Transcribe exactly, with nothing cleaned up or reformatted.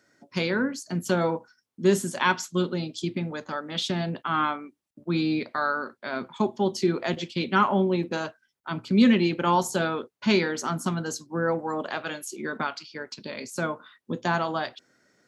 payers. And so this is absolutely in keeping with our mission. Um, we are uh, hopeful to educate not only the um, community, but also payers on some of this real world evidence that you're about to hear today. So with that, I'll let